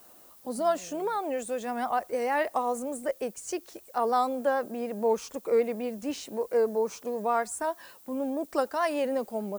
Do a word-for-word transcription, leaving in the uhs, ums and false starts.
O zaman şunu mu anlıyoruz hocam? Ya, eğer ağzımızda eksik alanda bir boşluk, öyle bir diş boşluğu varsa bunun mutlaka yerine konması